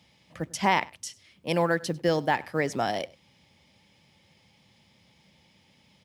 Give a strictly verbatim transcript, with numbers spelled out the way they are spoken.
protect in order to build that charisma.